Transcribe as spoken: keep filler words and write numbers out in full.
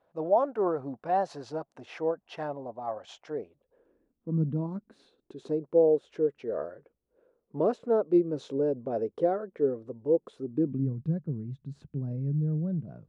The wanderer who passes up the short channel of our street, from the docks to Saint Paul's churchyard, must not be misled by the character of the books the bibliothecaries display in their window.